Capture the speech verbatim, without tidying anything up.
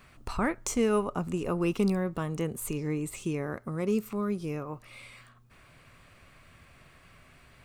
Part two of the Awaken Your Abundance series here, ready for you.